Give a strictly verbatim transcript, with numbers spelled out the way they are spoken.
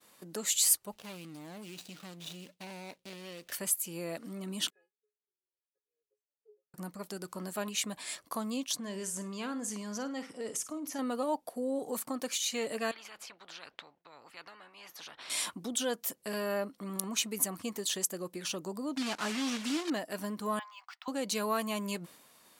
dość spokojną, jeśli chodzi o kwestie mieszkania. Tak naprawdę dokonywaliśmy koniecznych zmian związanych z końcem roku w kontekście realizacji budżetu, bo wiadomym jest, że budżet e, musi być zamknięty trzydziestego pierwszego grudnia, a już wiemy ewentualnie, które działania nie